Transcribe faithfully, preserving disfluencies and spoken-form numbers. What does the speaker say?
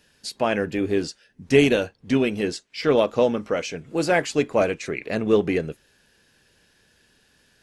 Spiner do his Data doing his Sherlock Holmes impression was actually quite a treat, and will be in the